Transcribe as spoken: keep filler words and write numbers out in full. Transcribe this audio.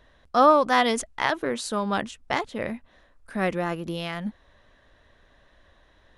"Oh, that is ever so much better," cried Raggedy Ann.